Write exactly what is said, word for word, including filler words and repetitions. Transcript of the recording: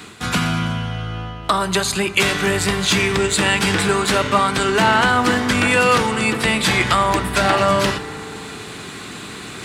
Unjustly in prison, she was hanging close up on the line when the only thing she owned fell over.